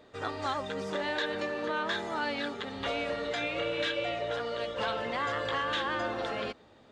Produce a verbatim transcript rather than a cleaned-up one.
I'm off for seventy miles, you can leave me.